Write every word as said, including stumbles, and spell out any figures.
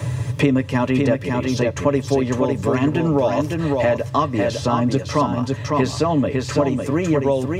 Pima County deputies say twenty-four-year-old Brandon Roth had obvious signs of trauma. His cellmate, twenty-three-year-old